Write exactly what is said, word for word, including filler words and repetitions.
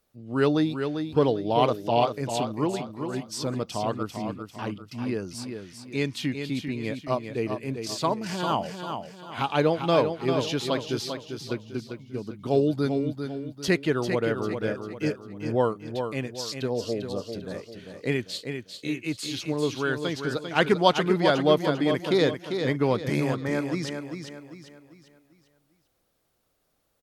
really, really put a lot of thought and some really great cinematography ideas into keeping it updated. And somehow, I don't know, it was just like this, the, the, you know, the golden ticket or whatever that it worked, and it still holds up today. And it's it's it's just one of those rare things, because I could watch a movie I loved from being a kid and going, damn, man, these